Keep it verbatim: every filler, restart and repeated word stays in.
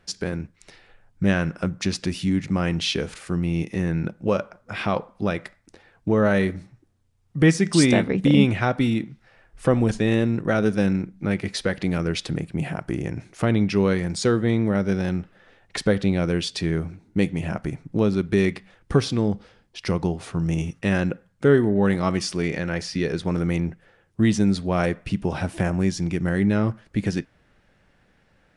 It's been, man, a, just a huge mind shift for me in what, how, like where I basically being happy from within rather than like expecting others to make me happy, and finding joy in serving rather than expecting others to make me happy was a big personal struggle for me, and very rewarding, obviously. And I see it as one of the main reasons why people have families and get married now, because it